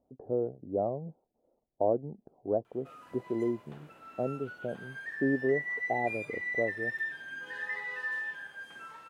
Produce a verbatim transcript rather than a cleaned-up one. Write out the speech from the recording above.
her young, ardent, reckless, disillusioned, under sentence, feverish, avid of pleasure.